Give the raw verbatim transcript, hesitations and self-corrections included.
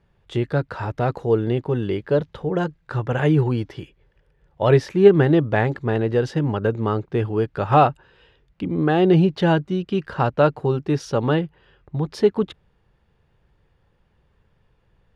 check खाता खोलने को लेकर थोड़ा घबराई हुई थी और इसलिए मैंने बैंक मैनेजर से मदद माँगते हुए कहा कि मैं नहीं चाहती कि खाता खोलते समय मुझसे कुछ